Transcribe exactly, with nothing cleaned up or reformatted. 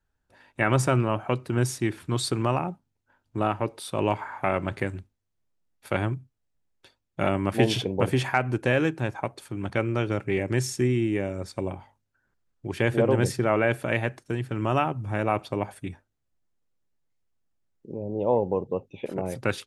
يعني مثلا لو احط ميسي في نص الملعب، لا احط صلاح آه، مكانه. فاهم؟ آه، مفيش ممكن برضه. مفيش حد تالت هيتحط في المكان ده غير يا ميسي يا صلاح. وشايف يا ان روبن. ميسي لو لعب في اي حتة تاني في الملعب هيلعب صلاح فيها. يعني اه برضه اتفق ف- في معاك.